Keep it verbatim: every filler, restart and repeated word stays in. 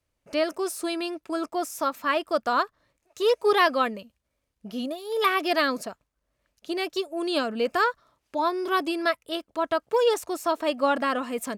होटेलको स्विमिङ पुलको सफाइको त के कुरा गर्ने, घिनै लागेर आउँछ किनकि उनीहरूले त पन्ध्र दिनमा एकपटक पो यसको सफाइ गर्दा रहेछन्।